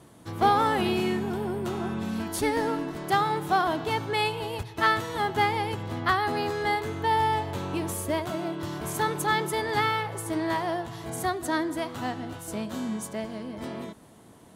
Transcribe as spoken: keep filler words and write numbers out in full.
For you too, don't forget me, I beg. I remember you said sometimes it lasts in love, sometimes it hurts instead.